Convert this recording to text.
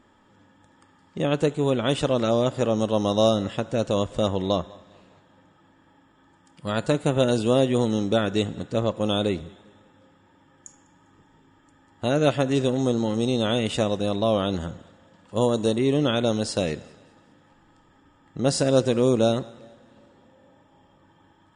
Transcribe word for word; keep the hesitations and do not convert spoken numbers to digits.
يعتكف العشر الأواخر من رمضان حتى توفاه الله، واعتكف أزواجه من بعده، متفق عليه. هذا حديث أم المؤمنين عائشة رضي الله عنها، وهو دليل على مسائل. المسألة الأولى: